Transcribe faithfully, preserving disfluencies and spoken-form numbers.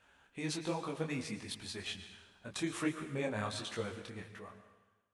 He is a dog of an easy disposition, and too frequently announces Drover to get drunk.